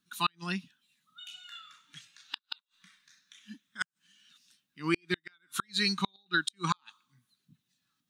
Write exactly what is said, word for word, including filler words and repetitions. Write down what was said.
finally. We either got it freezing cold or too hot.